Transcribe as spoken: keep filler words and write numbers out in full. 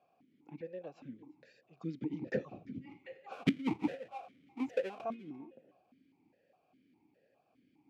Maganda na sa'yo. It goes by income. It's by income, no?